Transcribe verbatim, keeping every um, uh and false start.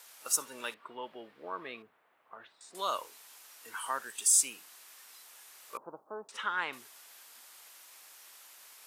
of something like global warming are slow and harder to see. But for the first time,